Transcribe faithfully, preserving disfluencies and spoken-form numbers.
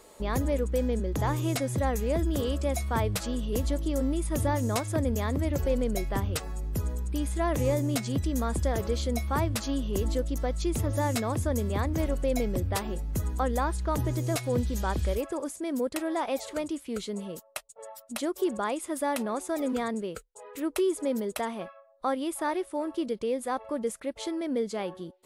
निन्यानवे रुपए में मिलता है। दूसरा Realme eight S five G है जो कि उन्नीस हजार नौ सौ निन्यानवे रुपए में मिलता है। तीसरा Realme G T Master Edition five G है जो कि पच्चीस हजार नौ सौ निन्यानवे रुपए में मिलता है। और लास्ट कॉम्पिटिटर फोन की बात करें तो उसमें Motorola एच ट्वेंटी Fusion है जो कि बाईस हजार नौ सौ निन्यानवे रुपीज में मिलता है। और ये सारे फोन की डिटेल्स आपको डिस्क्रिप्शन में मिल जाएगी।